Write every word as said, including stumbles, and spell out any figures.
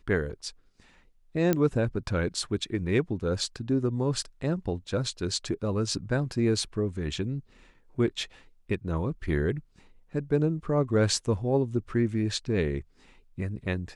spirits, and with appetites which enabled us to do the most ample justice to Ella's bounteous provision, which, it now appeared, had been in progress the whole of the previous day, in